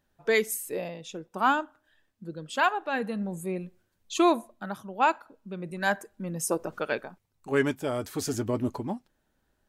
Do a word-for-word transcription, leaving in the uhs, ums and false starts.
בייס של טראמפ, וגם שם ביידן מוביל. שוב, אנחנו רק במדינת מינסוטה כרגע. רואים את הדפוס הזה בעוד מקומות?